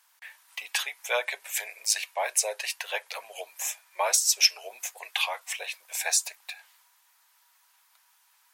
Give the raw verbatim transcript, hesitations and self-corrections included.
Die Triebwerke befinden sich beidseitig direkt am Rumpf, meist zwischen Rumpf und Tragflächen befestigt.